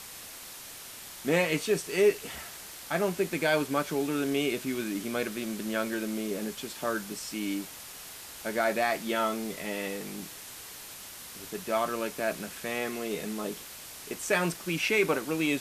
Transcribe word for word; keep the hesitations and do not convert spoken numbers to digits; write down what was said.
Man, it's just, it, I don't think the guy was much older than me. If he was, he might have even been younger than me, and it's just hard to see a guy that young and with a daughter like that and a family, and like, it sounds cliche, but it really is